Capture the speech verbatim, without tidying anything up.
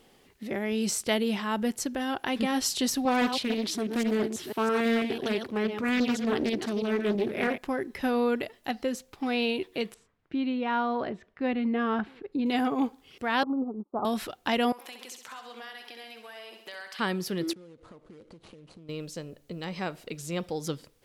very steady habits about, I guess, just why change something that's fine. Like, my brain does not need to learn a new airport code at this point. It's B D L is good enough, you know. Bradley himself, I don't think is problematic in any way. There are times when it's really appropriate to change some names, and, and I have examples of